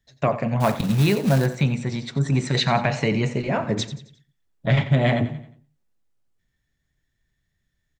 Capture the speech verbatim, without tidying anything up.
Toca no Rock in Rio, mas assim, se a gente conseguisse fechar uma parceria, seria ótimo.